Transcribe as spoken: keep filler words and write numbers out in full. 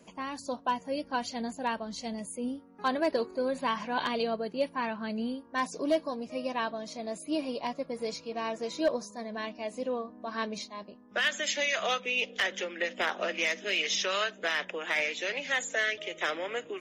در صحبت‌های کارشناس روانشناسی خانم دکتر زهرا علی‌آبادی فراهانی مسئول کمیته روانشناسی هیئت پزشکی ورزشی استان مرکزی رو با هم میشنویم. ورزش‌های آبی از جمله فعالیت‌های شاد و پرهیجانی هستند که تمام